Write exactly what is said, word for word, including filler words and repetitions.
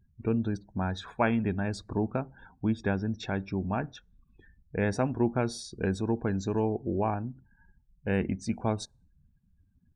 Don't risk much. Find a nice broker which doesn't charge you much. Uh, some brokers uh, zero point zero one uh, it's equals